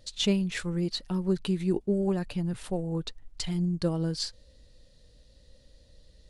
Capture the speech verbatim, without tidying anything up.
exchange for it, I will give you all I can afford, ten dollars.